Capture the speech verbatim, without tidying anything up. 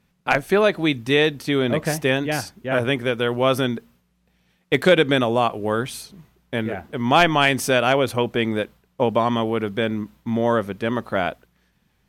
I feel like we did to an okay. extent. Yeah, yeah. I think that there wasn't, it could have been a lot worse. And yeah. in my mindset, I was hoping that Obama would have been more of a Democrat.